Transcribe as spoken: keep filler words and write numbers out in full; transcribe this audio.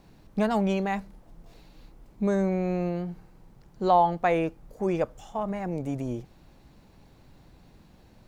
งั้นเอางี้ไหมมึงลองไปคุยกับพ่อแม่มึงดีๆ